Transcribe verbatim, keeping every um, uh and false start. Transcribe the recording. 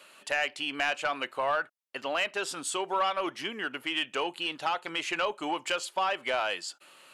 Tag team match on the card, Atlantis and Soberano Junior defeated Doki and Taka Michinoku with just five guys.